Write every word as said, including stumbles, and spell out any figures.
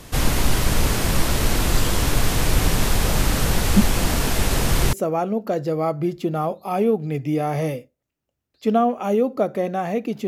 सवालों का जवाब भी चुनाव आयोग ने दिया है। चुनाव आयोग का कहना है कि